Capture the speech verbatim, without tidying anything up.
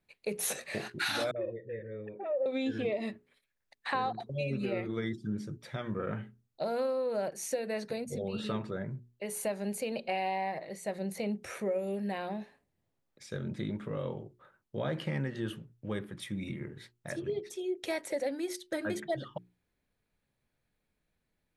It's Well, it'll, Halloween it'll, here. How it'll are you probably be here? released in September Oh, so there's going to or be something. a seventeen Air, a seventeen Pro now. seventeen Pro. Why can't it just wait for two years Do at you least? do you get it? I missed I Like, missed when just